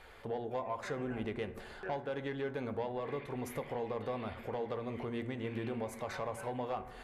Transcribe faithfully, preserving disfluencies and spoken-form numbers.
алуға ақша бөлмейді екен. Ал дәрігерлердің балаларды тұрмыстық құралдардан құралдарының көмегімен емдеуден басқа шарасы қалмаған.